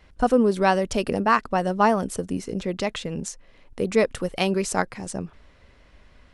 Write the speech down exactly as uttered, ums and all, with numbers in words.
Puffin was rather taken aback by the violence of these interjections. They dripped with angry sarcasm.